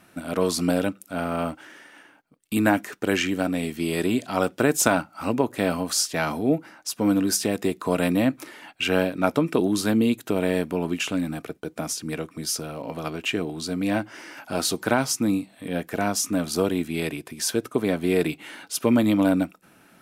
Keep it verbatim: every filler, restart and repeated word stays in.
rozmer inak prežívanej viery, ale predsa hlbokého vzťahu. Spomenuli ste aj tie korene, že na tomto území, ktoré bolo vyčlenené pred pätnástimi rokmi z oveľa väčšieho územia, sú krásne, krásne vzory viery, tí svedkovia viery. Spomeniem len